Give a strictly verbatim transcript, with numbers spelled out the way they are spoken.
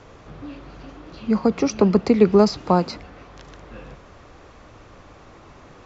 я хочу чтобы ты легла спать